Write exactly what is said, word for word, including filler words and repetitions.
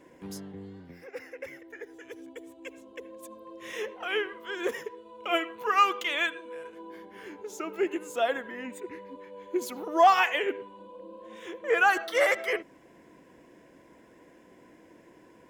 I'm, I'm broken. Something inside of me is, is rotten, and I can't. Con-